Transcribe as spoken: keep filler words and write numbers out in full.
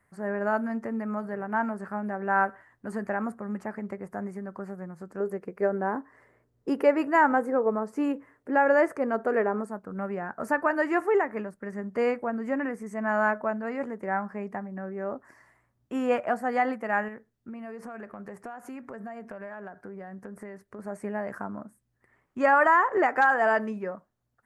O sea, de verdad no entendemos, de la nada nos dejaron de hablar, nos enteramos por mucha gente que están diciendo cosas de nosotros, de que qué onda. Y que Vic nada más dijo como, sí, la verdad es que no toleramos a tu novia. O sea, cuando yo fui la que los presenté, cuando yo no les hice nada, cuando ellos le tiraron hate a mi novio, y, eh, o sea, ya literal, mi novio solo le contestó así, pues nadie tolera la tuya. Entonces, pues así la dejamos. Y ahora le acaba de dar anillo.